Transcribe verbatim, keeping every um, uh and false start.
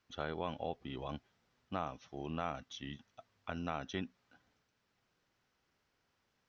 才旺欧比王纳弗纳吉安纳金。